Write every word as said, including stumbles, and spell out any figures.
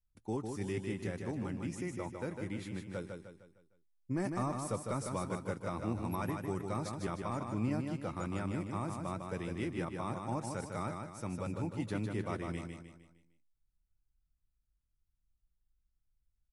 Coat जिले के जैतो मंडी से डॉक्टर गिरीश मित्तल। मैं आप सबका स्वागत करता हूं हमारे पॉडकास्ट व्यापार दुनिया की कहानियां में। आज बात करेंगे व्यापार और सरकार संबंधों की जंग के बारे में।